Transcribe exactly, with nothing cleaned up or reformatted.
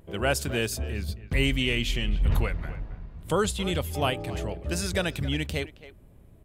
The rest of this is aviation equipment. First, you need a flight controller. This is going to communicate